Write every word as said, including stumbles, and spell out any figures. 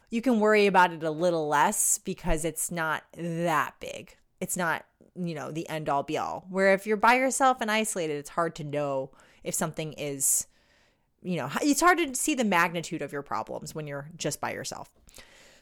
you can worry about it a little less because it's not that big. It's not, you know, the end all be all. Where if you're by yourself and isolated, it's hard to know if something is, you know, it's hard to see the magnitude of your problems when you're just by yourself.